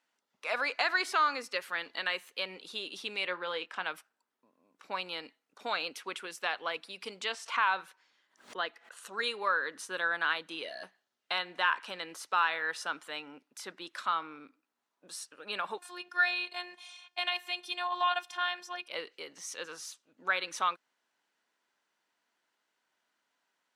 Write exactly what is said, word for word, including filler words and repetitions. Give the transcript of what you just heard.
every every song is different, and I and he he made a really kind of poignant point, which was that like you can just have like three words that are an idea, and that can inspire something to become, you know, hopefully great. And and I think, you know, a lot of times like it's as a writing song.